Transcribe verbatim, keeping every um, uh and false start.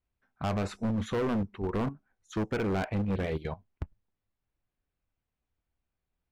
Havas unusolan turon super la enirejo.